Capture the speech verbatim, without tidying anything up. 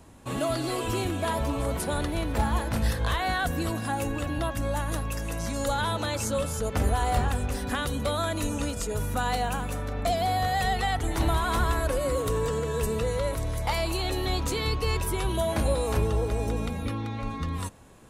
No looking back, no turning back. I have you, I will not lack. You are my soul supplier. I'm burning with your fire.